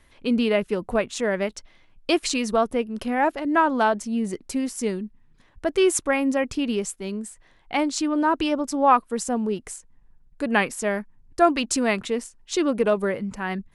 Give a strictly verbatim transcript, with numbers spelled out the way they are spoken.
Indeed, I feel quite sure of it, if she is well taken care of and not allowed to use it too soon. But these sprains are tedious things, and she will not be able to walk for some weeks. Good night, sir. Don't be too anxious. She will get over it in time,